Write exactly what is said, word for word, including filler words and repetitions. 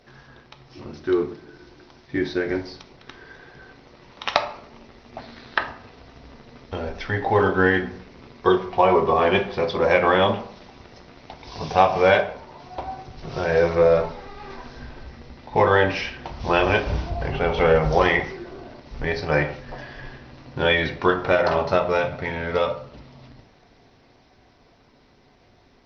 Let's do a few seconds. Uh, three quarter grade birch plywood behind it, so that's what I had around. On top of that, I have a quarter inch laminate. Actually, I'm sorry, I have one eighth masonite. And I use brick pattern on top of that and painted it up.